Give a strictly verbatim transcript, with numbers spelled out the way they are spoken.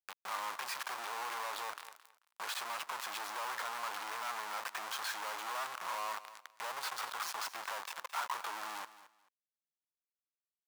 ty si vtedy hovorila, že ešte máš pocit, že zďaleka nemáš vyhraný nad tým, čo si zažila. Ja by som sa ťa chcel spýtať, ako to vidíš